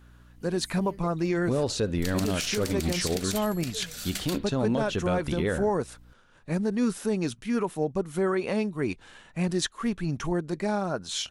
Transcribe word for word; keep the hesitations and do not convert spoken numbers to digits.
that has come upon the earth. Well, said the aeronaut, shrugging his shoulders. Armies, you can't tell much about the air. Forth. And the new thing is beautiful but very angry, and is creeping toward the gods.